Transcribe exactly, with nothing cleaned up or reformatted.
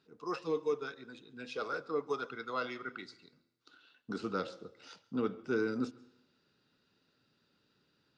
прошлого года и начала этого года передавали европейские государства. Вот,